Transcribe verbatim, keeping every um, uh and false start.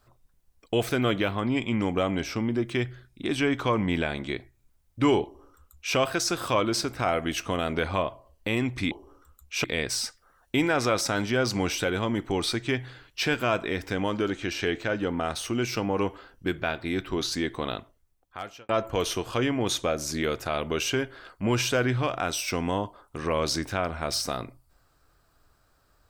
افت ناگهانی این نمره هم نشون میده که یه جای کار میلنگه. دو، شاخص خالص ترویج کننده ها ان پی اس. این نظرسنجی از مشتری ها میپرسه که چقدر احتمال داره که شرکت یا محصول شما رو به بقیه توصیه کنن. هر چقدر پاسخهای مثبت زیادتر باشه، مشتری ها از شما راضی تر هستند.